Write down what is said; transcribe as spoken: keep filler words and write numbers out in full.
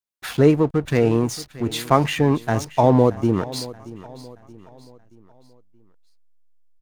flavoproteins which function as homodimers.